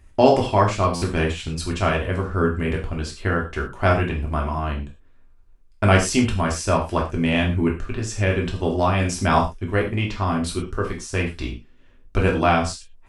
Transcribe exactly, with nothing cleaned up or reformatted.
All the harsh observations which I had ever heard made upon his character crowded into my mind, and I seemed to myself like the man who had put his head into the lion's mouth a great many times with perfect safety, but at last